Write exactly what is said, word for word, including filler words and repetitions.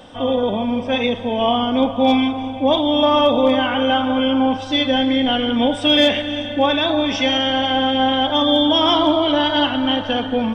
فإخوانكم والله يعلم المفسد من المصلح ولو شاء الله لأعنتكم